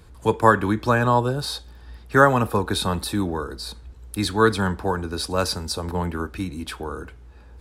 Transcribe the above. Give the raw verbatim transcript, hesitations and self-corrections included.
What part do we play in all this? Here I want to focus on two words. These words are important to this lesson, so I'm going to repeat each word.